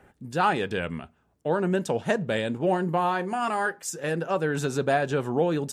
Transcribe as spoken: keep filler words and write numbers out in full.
Diadem, ornamental headband worn by monarchs and others as a badge of royalty